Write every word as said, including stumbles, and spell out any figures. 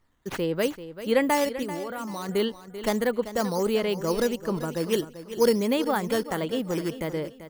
சேவை இரண்டாயிரத்தி ஓராம் ஆண்டில் சந்திரகுப்த மௌரியரை கௌரவிக்கும் வகையில் ஒரு நினைவு அஞ்சல் தலையை வெளியிட்டது.